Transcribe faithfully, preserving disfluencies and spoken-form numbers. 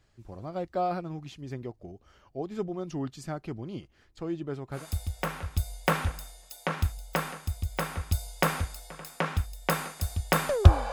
보러 나갈까 하는 호기심이 생겼고 어디서 보면 좋을지 생각해보니 저희 집에서 가장